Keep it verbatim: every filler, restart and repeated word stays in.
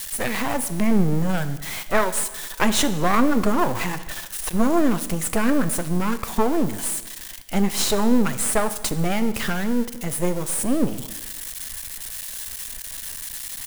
There has been none, else I should long ago have thrown off these garments of mock holiness, and have shown myself to mankind as they will see me.